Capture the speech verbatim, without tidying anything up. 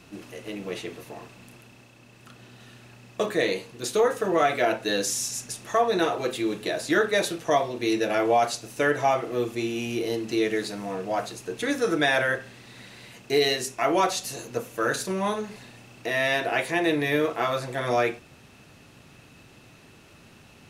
in any way, shape, or form. Okay, the story for why I got this is probably not what you would guess. Your guess would probably be that I watched the third Hobbit movie in theaters and wanted to watch it. The truth of the matter is I watched the first one, and I kind of knew I wasn't going to like